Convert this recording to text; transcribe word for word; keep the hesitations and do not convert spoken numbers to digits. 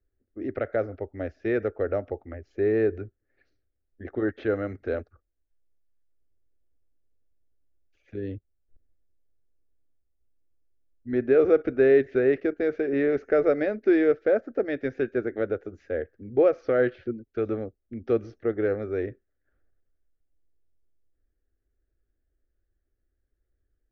ir pra casa um pouco mais cedo, acordar um pouco mais cedo e curtir ao mesmo tempo. Sim. Me dê os updates aí que eu tenho cer- e os casamentos e a festa também tenho certeza que vai dar tudo certo. Boa sorte em todo, em todos os programas aí.